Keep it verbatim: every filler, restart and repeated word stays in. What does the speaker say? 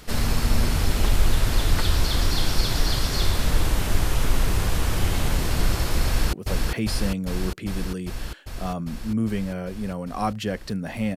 with like pacing or repeatedly um, moving a you know an object in the hand.